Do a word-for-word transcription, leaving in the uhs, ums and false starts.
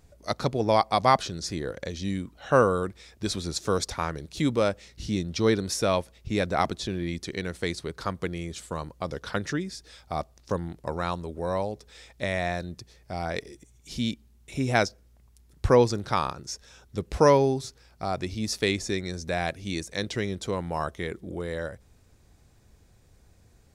a couple of options here. As you heard, this was his first time in Cuba. He enjoyed himself. He had the opportunity to interface with companies from other countries, uh, from around the world. And uh, he he has pros and cons. The pros uh, that he's facing is that he is entering into a market where